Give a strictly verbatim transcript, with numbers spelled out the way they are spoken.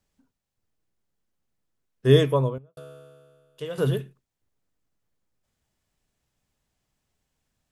Sí, cuando vengas. ¿Qué ibas a decir?